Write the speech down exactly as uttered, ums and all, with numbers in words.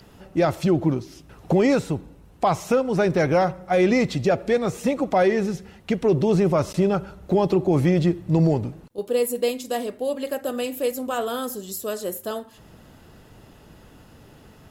e a Fiocruz. Com isso, passamos a integrar a elite de apenas cinco países que produzem vacina contra o Covid no mundo. O presidente da República também fez um balanço de sua gestão